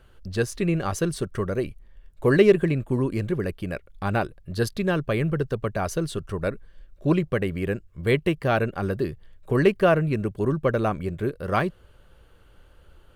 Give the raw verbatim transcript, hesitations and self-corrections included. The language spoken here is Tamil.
ஜஸ்டினின் அசல் சொற்றொடரை கொள்ளையர்களின் குழு என்று விளக்கினர், ஆனால் ஜஸ்டினால் பயன்படுத்தப்பட்ட அசல் சொற்றொடர் கூலிப்படை வீரன், வேட்டைக்காரன் அல்லது கொள்ளைக்காரன் என்று பொருள்படலாம் என்று ராய்.